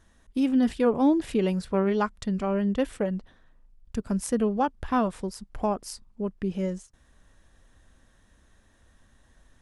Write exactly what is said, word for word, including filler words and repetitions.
even if your own feelings were reluctant or indifferent, to consider what powerful supports would be his.